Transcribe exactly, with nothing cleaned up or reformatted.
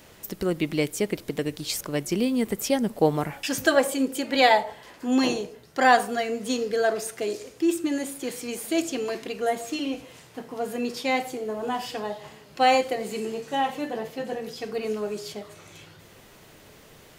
Вступила библиотекарь педагогического отделения Татьяна Комар. шестого сентября мы празднуем День белорусской письменности. В связи с этим мы пригласили такого замечательного нашего поэта-земляка Федора Федоровича Гуриновича.